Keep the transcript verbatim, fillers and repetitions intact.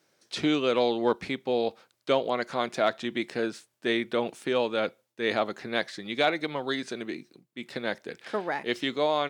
too little where people don't want to contact you because they don't feel that they have a connection. You got to give them a reason to be, be connected. Correct. If you go on